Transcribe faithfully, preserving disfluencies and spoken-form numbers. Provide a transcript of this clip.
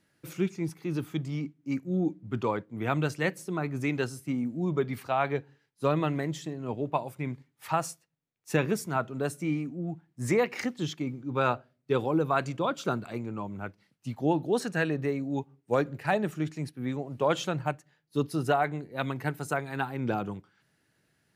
Flüchtlingskrise für die E U bedeuten? Wir haben das letzte Mal gesehen, dass es die E U über die Frage, soll man Menschen in Europa aufnehmen, fast zerrissen hat und dass die E U sehr kritisch gegenüber der Rolle war, die Deutschland eingenommen hat. Die gro große Teile der E U wollten keine Flüchtlingsbewegung und Deutschland hat sozusagen, ja, man kann fast sagen, eine Einladung.